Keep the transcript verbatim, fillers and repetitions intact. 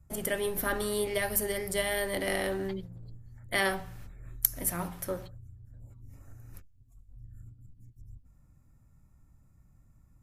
ti trovi in famiglia, cose del genere. Eh, esatto.